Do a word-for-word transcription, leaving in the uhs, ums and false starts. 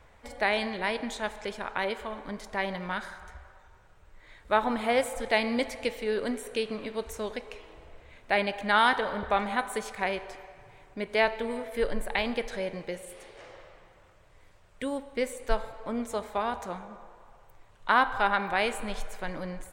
dein leidenschaftlicher Eifer und deine Macht? Warum hältst du dein Mitgefühl uns gegenüber zurück, deine Gnade und Barmherzigkeit, mit der du für uns eingetreten bist? Du bist doch unser Vater. Abraham weiß nichts von uns.